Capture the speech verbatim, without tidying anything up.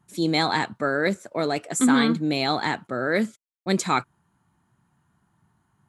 female at birth or like assigned mm-hmm. male at birth when talking